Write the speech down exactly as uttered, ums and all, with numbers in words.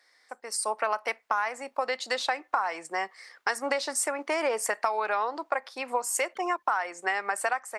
essa pessoa para ela ter paz e poder te deixar em paz, né? Mas não deixa de ser o interesse, você tá orando para que você tenha paz, né? Mas será que você